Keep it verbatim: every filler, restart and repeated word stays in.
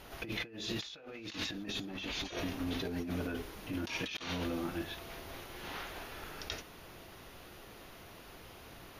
because it's so easy to mismeasure something when you're doing it with a you know traditional ruler like this.